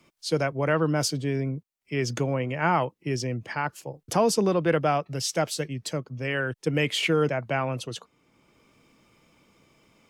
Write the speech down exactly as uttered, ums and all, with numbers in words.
so that whatever messaging is going out is impactful. Tell us a little bit about the steps that you took there to make sure that balance was.